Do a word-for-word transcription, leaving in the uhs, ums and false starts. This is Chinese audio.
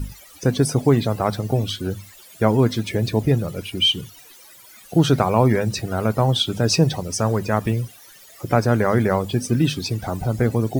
在这次会议上达成共识，要遏制全球变暖的趋势。故事打捞员请来了当时在现场的三位嘉宾，和大家聊一聊这次历史性谈判背后的故事。